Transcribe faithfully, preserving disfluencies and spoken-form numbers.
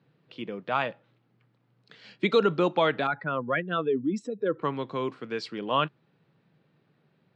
keto diet. If you go to built bar dot com right now, they reset their promo code for this relaunch.